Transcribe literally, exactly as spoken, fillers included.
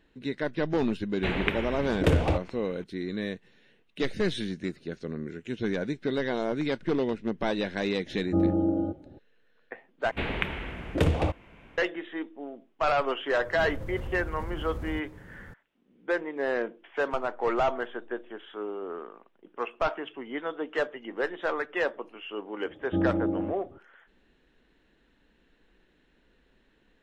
και κάποια μπόνους στην περιοχή. Το καταλαβαίνετε αυτό, έτσι είναι. Και χθες συζητήθηκε αυτό νομίζω. Και στο διαδίκτυο λέγανε δηλαδή για ποιο λόγο με πάλια χαΐα εξαιρείται. Ε, εντάξει. Η έγκυση που παραδοσιακά υπήρχε νομίζω ότι δεν είναι θέμα να κολλάμε σε τέτοιες ε, προσπάθειες που γίνονται και από την κυβέρνηση αλλά και από τους βουλευτές κάθε νομού.